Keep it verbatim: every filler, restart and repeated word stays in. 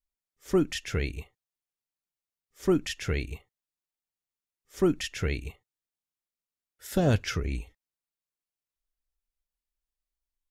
fruit tree, fruit tree, fruit tree, fir tree.